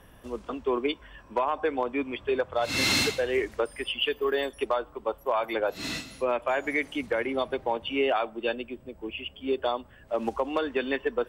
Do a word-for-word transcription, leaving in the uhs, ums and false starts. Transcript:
वो दम तोड़ गई। वहाँ पे मौजूद मुश्तिल अफराद ने सबसे पहले बस के शीशे तोड़े हैं, उसके बाद उसको बस को आग लगा दी। फायर ब्रिगेड की गाड़ी वहाँ पे पहुंची है, आग बुझाने की उसने कोशिश की है, ताहम मुकम्मल जलने से बस